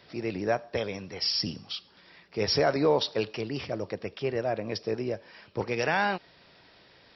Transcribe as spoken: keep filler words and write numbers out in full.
fidelidad te bendecimos. Que sea Dios el que elija lo que te quiere dar en este día, porque gran